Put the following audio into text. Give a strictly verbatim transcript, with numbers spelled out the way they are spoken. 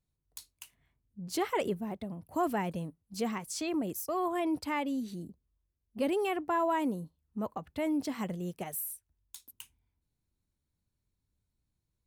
Jihar Ibadan ko Badin jiha ce mai tsohon tarihi. Garin Yarbawa ne, maƙwabtan jihar Legas.